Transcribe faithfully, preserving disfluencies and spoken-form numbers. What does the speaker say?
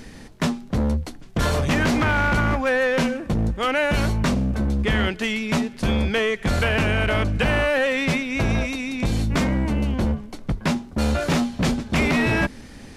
Well, here's my way, honey, guaranteed to make a better day.